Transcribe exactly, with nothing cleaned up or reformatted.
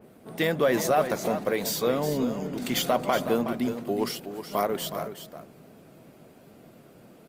tendo a exata compreensão do que está pagando de imposto para o Estado.